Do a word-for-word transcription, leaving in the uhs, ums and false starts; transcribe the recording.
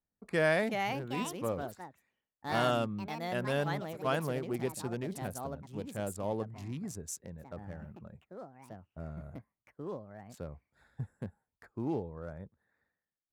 Okay. Okay. These okay. folks. folks. Um, um, and then, and then finally, finally, we get to the New Testament, which has all of Jesus in it, apparently. Cool, right? So, uh, cool, right? So, cool, right?